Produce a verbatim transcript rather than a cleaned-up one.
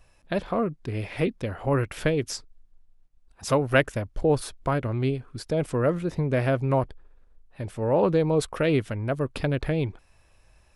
At heart, they hate their horrid fates, and so wreak their poor spite on me, who stand for everything they have not, and for all they most crave and never can attain.